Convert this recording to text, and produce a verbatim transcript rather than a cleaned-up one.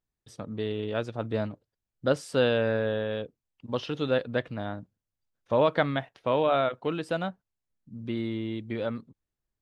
بس- بيعزف على البيانو. بس آه، بشرته دا- داكنة يعني. فهو كان محت فهو كل سنة بي... بيبقى